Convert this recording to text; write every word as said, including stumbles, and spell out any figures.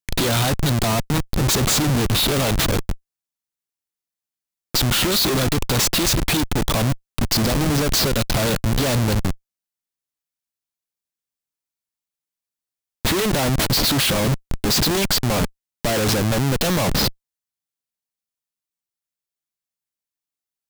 Die erhaltenen Daten sind sensibel für Reihenfolge. Zum Schluss übergibt das T C P-Programm die zusammengesetzte Datei an die Anwendung. Vielen Dank fürs Zuschauen, bis zum nächsten Mal bei der Sendung mit der Maus.